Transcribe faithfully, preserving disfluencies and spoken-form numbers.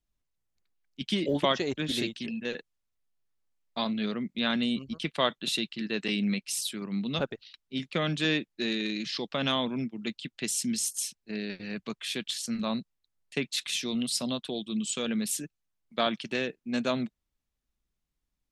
İki Oldukça farklı etkileyici. şekilde anlıyorum. Yani Hı hı. iki farklı şekilde değinmek istiyorum buna. Tabii. İlk önce e, Schopenhauer'un buradaki pesimist e, bakış açısından tek çıkış yolunun sanat olduğunu söylemesi belki de neden